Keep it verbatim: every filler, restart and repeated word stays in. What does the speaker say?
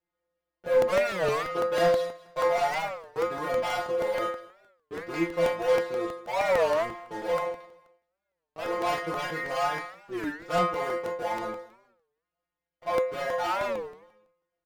So they are the best alive to the ambassador. The gleeful voices far around the world. I would like to recognize the exemplary performance of Phil Allen.